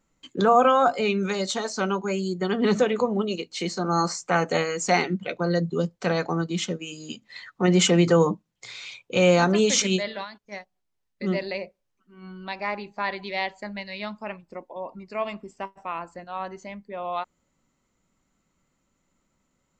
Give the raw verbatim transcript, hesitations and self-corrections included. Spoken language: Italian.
Loro e invece sono quei denominatori comuni che ci sono state sempre, quelle due o tre, come dicevi, come dicevi tu. E Però poi che è amici. bello anche Mm, vederle mh, magari fare diverse, almeno io ancora mi trovo, mi trovo in questa fase, no? Ad esempio